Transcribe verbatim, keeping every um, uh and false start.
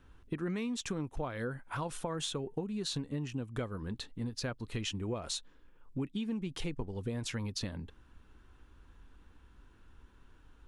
It remains to inquire how far so odious an engine of government, in its application to us, would even be capable of answering its end.